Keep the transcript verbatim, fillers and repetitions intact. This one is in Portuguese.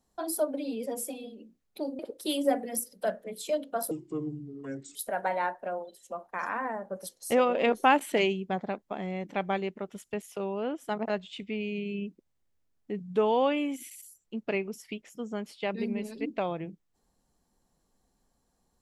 falando sobre isso, assim, tu quis abrir um escritório para ti, ou tu passou por momentos de trabalhar para outros locais, para outras Eu, eu pessoas? passei, pra tra- eh, trabalhei para outras pessoas. Na verdade, eu tive dois empregos fixos antes de abrir meu Uhum. escritório.